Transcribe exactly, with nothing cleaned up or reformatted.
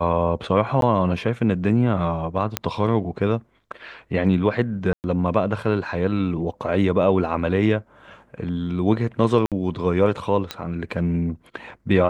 آه بصراحة أنا شايف إن الدنيا بعد التخرج وكده، يعني الواحد لما بقى دخل الحياة الواقعية بقى والعملية، ال- وجهة نظره اتغيرت خالص عن اللي كان بيع-